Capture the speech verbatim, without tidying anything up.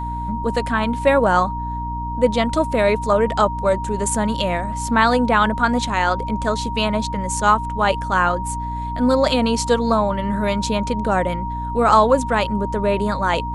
With a kind farewell, the gentle fairy floated upward through the sunny air, smiling down upon the child until she vanished in the soft white clouds, and little Annie stood alone in her enchanted garden, where all was brightened with the radiant light